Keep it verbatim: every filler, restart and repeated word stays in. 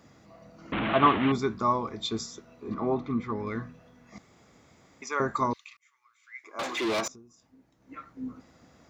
I don't use it though, it's just an old controller. These are called Controller Freak F two S's.